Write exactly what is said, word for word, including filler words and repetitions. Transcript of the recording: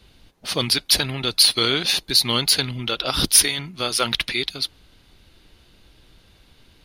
Von siebzehnhundertzwölf bis neunzehnhundertachtzehn war Sankt Petersburg